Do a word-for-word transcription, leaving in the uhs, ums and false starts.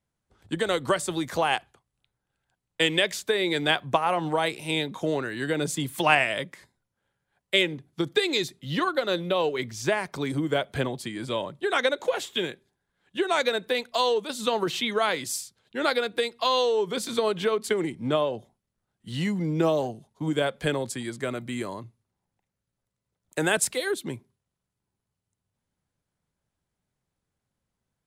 You're going to aggressively clap. And next thing in that bottom right-hand corner, you're going to see flag. And the thing is, you're going to know exactly who that penalty is on. You're not going to question it. You're not going to think, oh, this is on Rashee Rice. You're not going to think, oh, this is on Joe Thuney. No, you know who that penalty is going to be on. And that scares me.